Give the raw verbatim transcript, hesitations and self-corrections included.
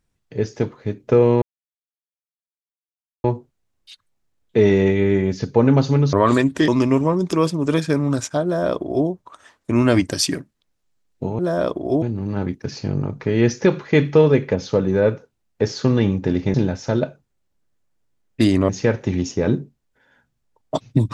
Este objeto eh, se pone más o menos. Normalmente, donde normalmente lo vas a encontrar es en una sala o en una habitación. O Sala o en una habitación, ok. Este objeto de casualidad es una inteligencia en la sala, sí, no. inteligencia artificial.